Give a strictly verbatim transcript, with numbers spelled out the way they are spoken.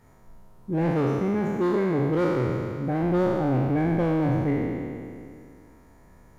Las escenas siguen los brotes, dando a la planta un aspecto